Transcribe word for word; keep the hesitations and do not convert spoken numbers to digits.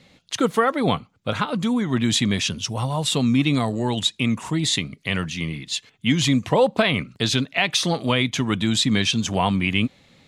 It's good for everyone. But how do we reduce emissions while also meeting our world's increasing energy needs? Using propane is an excellent way to reduce emissions while meeting